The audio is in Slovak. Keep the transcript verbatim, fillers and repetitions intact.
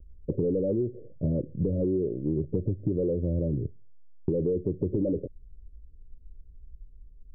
Akwai a da hayo da festival of Harare. Ya da ta kuma